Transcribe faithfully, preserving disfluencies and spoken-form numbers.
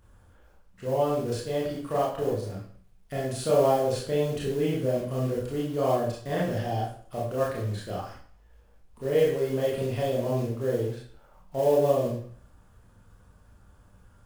drawing the scanty crop towards them. And so I was fain to leave them under three yards and a half of darkening sky, gravely making hay among the graves, all alone